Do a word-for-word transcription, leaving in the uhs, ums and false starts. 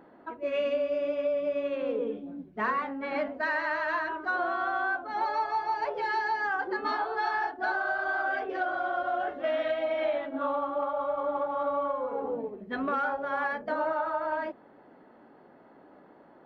молодой.